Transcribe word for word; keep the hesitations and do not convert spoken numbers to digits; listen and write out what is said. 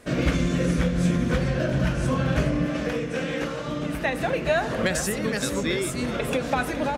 Félicitations, les gars. Merci, merci, merci. Est-ce que vous pensez pour